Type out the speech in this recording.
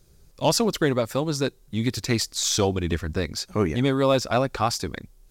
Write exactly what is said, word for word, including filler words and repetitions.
Also, what's great about film is that you get to taste so many different things. Oh, yeah. You may realize I like costuming.